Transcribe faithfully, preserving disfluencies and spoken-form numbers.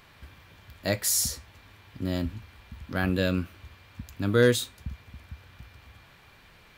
X, and then random numbers.